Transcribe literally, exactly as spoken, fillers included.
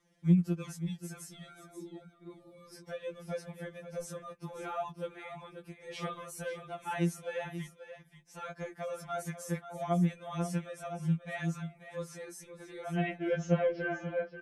Muito dos mitos assim, o italiano faz uma fermentação natural também, mano, que deixa a massa ainda mais leve. Saca aquelas massas que você come, nossa, mas elas não pesam. Você assim, tá ligado?